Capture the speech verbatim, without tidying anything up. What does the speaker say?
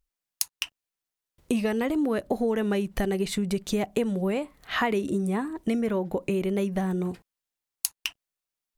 Igana rĩmwe ũhũre maita na gĩcunjĩ kĩa ĩmwe harĩ inya nĩ mĩrongo ĩrĩ na ithano.